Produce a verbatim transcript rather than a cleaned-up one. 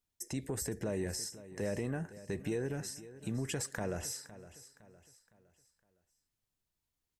Tipos de playas: de arena, de piedras y muchas calas.